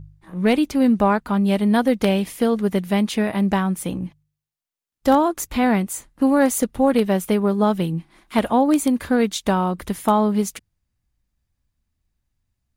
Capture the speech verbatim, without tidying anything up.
ready to embark on yet another day filled with adventure and bouncing. Dog's parents, who were as supportive as they were loving, had always encouraged Dog to follow his dreams.